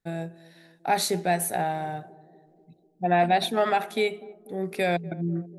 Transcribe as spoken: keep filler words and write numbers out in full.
Euh, ah, je sais pas, ça, ça m'a vachement marqué. Donc, euh,